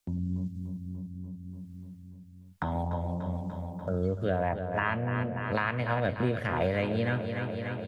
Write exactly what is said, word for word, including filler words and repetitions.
อ๋อเออเผื่อแบบร้านร้านร้านให้เขาแบบรีบขายอะไรอย่างนี้เนาะ